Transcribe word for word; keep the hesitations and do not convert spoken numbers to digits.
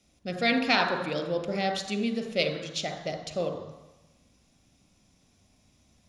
My friend Copperfield will perhaps do me the favor to check that total.